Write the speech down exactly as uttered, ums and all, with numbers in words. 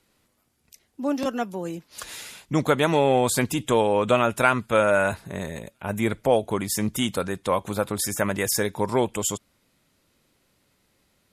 Buongiorno a voi. Dunque abbiamo sentito Donald Trump eh, a dir poco risentito, ha detto, ha accusato il sistema di essere corrotto.